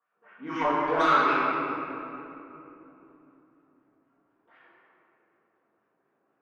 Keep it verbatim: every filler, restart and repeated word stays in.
You are dying.